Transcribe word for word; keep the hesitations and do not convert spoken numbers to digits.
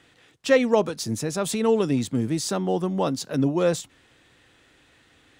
Jay Robertson says, I've seen all of these movies, some more than once, and the worst